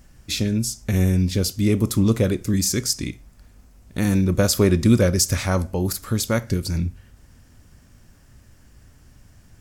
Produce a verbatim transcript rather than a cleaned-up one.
and just be able to look at it three sixty. And the best way to do that is to have both perspectives. And